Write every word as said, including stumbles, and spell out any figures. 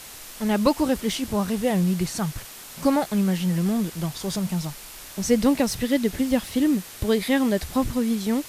On a beaucoup réfléchi pour arriver à une idée simple. Comment on imagine le monde dans soixante-quinze ans ? On s'est donc inspiré de plusieurs films pour écrire notre propre vision